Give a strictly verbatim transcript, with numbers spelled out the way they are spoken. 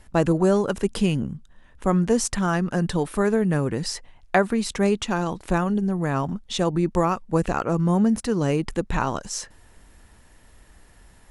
by the will of the king. From this time until further notice, every stray child found in the realm shall be brought without a moment's delay to the palace.